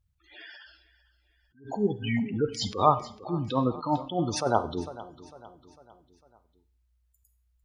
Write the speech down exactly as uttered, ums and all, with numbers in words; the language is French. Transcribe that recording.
Le cours du Le Petit Bras coule dans le canton de Falardeau.